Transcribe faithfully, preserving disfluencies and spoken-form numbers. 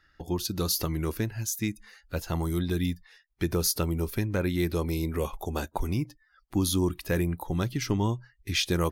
قرص داستامینوفن هستید و تمایل دارید به داستامینوفن برای ادامه این راه کمک کنید، بزرگترین کمک شما اشتراک